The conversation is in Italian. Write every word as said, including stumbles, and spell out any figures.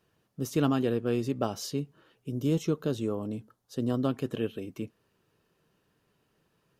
Vestì la maglia dei Paesi Bassi in dieci occasioni, segnando anche tre reti.